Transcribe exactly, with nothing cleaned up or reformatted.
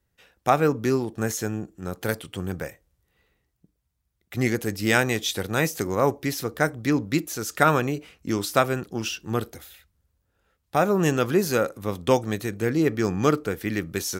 Павел бил отнесен на третото небе. Книгата Деяния, четиринадесета глава, описва как бил бит с камъни и оставен уж мъртъв. Павел не навлиза в догмите дали е бил мъртъв или в безсъзнание.